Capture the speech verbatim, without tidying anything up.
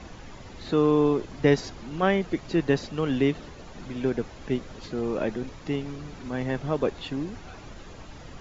So there's my picture, there's no leaf below the pig, so I don't think mine have. How about you?